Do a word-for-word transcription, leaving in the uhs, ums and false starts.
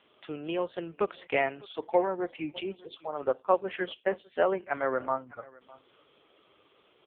to Nielsen Bookscan, Socorro Refugees is one of the publisher's best-selling Ameri manga.